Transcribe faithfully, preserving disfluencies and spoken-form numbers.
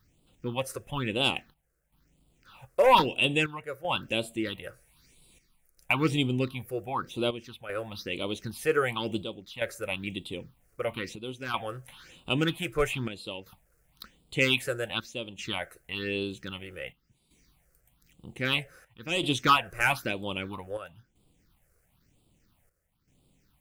But what's the point of that? Oh, and then rook f one. That's the idea. I wasn't even looking full board, so that was just my own mistake. I was considering all the double checks that I needed to. But okay, so there's that one. I'm going to keep pushing myself. Takes, and then f seven check is going to be made. Okay? If I had just gotten past that one, I would have won.